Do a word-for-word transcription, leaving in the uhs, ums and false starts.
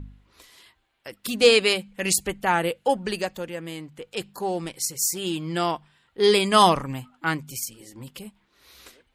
Chi deve rispettare obbligatoriamente e come, se sì, no, le norme antisismiche?